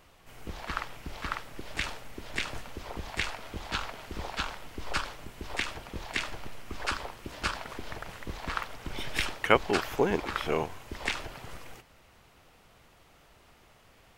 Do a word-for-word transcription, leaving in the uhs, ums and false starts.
Couple of flint, so